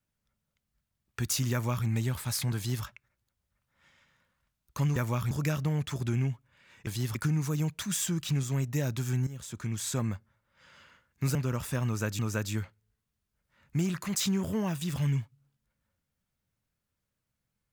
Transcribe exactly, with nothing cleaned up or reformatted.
Peut-il y avoir une meilleure façon de vivre? Quand nous regardons autour de nous, vivre et que nous voyons tous ceux qui nous ont aidés à devenir ce que nous sommes, nous avons de leur faire nos adieux, nos adieux. Mais ils continueront à vivre en nous.